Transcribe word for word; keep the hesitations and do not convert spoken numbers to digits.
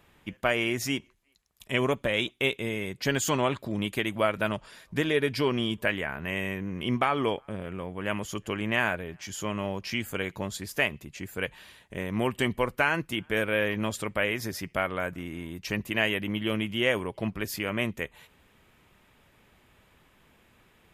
i paesi europei e eh, ce ne sono alcuni che riguardano delle regioni italiane. In ballo, eh, lo vogliamo sottolineare, ci sono cifre consistenti, cifre eh, molto importanti per il nostro paese, si parla di centinaia di milioni di euro complessivamente